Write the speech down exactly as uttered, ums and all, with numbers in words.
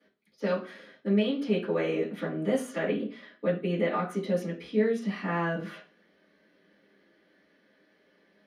So, the main takeaway from this study would be that oxytocin appears to have